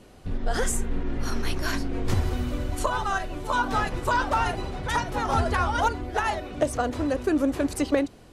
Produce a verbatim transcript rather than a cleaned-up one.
Was? Oh mein Gott. Vorbeugen, vorbeugen, vorbeugen! Köpfe runter, unten bleiben! Es waren hundertfünfundfünfzig Menschen.